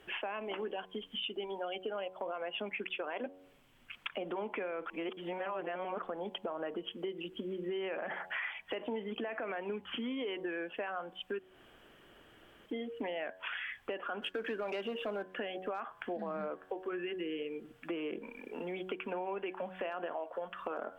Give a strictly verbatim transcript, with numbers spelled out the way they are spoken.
femmes et ou d'artistes issus des minorités dans les programmations culturelles. Et donc, euh, Gris Humeur d'un chronique, bah, on a décidé d'utiliser euh, cette musique-là comme un outil et de faire un petit peu de mais euh, d'être un petit peu plus engagé sur notre territoire pour euh, proposer des, des nuits techno, des concerts, des rencontres euh,